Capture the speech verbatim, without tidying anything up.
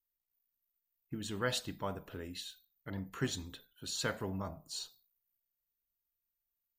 He was arrested by the police and imprisoned for several months.